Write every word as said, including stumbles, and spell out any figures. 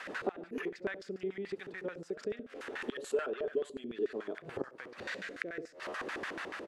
And do you expect some new music in two thousand sixteen? Yes, sir. Yeah, lots of new music coming up. Perfect. Guys,